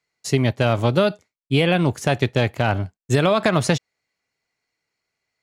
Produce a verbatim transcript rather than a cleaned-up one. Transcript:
עושים יותר עבודות, יהיה לנו קצת יותר קל. זה לא רק הנושא